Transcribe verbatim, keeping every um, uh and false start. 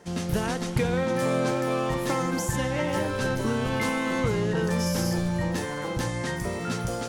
That girl from Saint Louis.